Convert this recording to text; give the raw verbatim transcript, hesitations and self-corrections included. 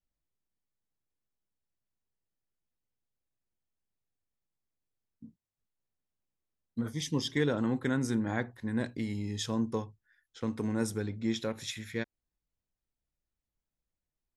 مفيش مشكلة، أنا ممكن أنزل معاك ننقي شنطة شنطة مناسبة للجيش تعرف تشيل فيها.